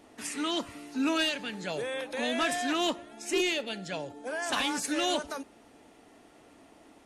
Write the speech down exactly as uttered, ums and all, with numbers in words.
लो lawyer बन जाओ, commerce लो CA बन जाओ, साइंस लो